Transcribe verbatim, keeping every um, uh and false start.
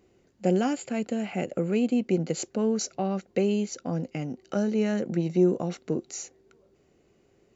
the last title had already been disposed of based on an earlier review of books.